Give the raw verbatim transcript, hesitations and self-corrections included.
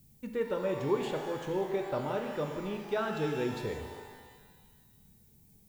રીતે તમે જોઈ શકો છો કે તમારી કંપની ક્યાં જઈ રહી છે.